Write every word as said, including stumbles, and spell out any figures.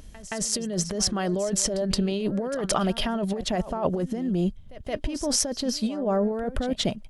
As soon as this my Lord said unto me, words on account of which I thought within me, that people such as you are were approaching.